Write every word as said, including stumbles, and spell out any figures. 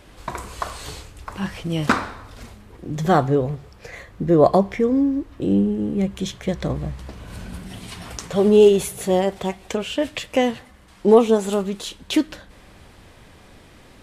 Pachnie. Dwa było. Było opium i jakieś kwiatowe. To miejsce tak troszeczkę można zrobić ciut